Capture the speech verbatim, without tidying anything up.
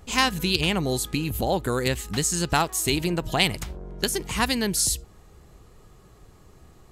Have the animals be vulgar if this is about saving the planet. Doesn't having them sp